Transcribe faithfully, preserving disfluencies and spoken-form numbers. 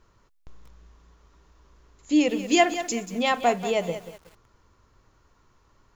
фейерверк в честь дня победы